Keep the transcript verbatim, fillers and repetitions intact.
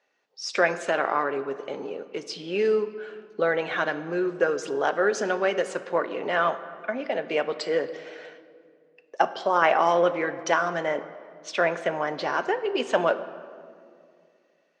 strengths that are already within you. It's you learning how to move those levers in a way that support you. Now, are you going to be able to apply all of your dominant strengths in one job? That may be somewhat